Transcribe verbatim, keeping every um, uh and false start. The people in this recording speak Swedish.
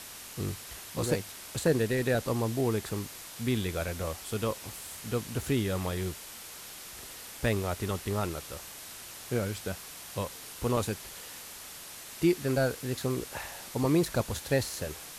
Mm. Och, sen, och sen är det det att om man bor liksom billigare då, så då, då, då frigör man ju pengar till någonting annat då. Ja, just det. Och på något sätt, den där liksom, om man minskar på stressen